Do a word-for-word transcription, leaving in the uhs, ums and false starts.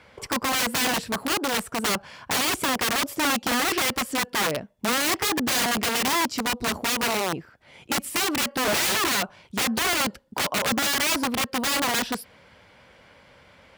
Коли я замуж выходила, сказал: «Олесенька, родственники мужа – это святое. Никогда не говори ничего плохого на них». І це врятувало, я думаю, одного разу врятувало нашу